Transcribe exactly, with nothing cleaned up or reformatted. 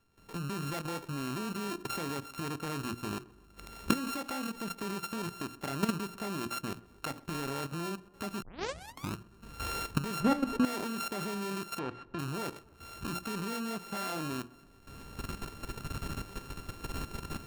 беззаботные люди, советские руководители. Им все кажется, что ресурсы страны бесконечны, как природные, так и безжалостное уничтожение лесов, вод, истребление фауны.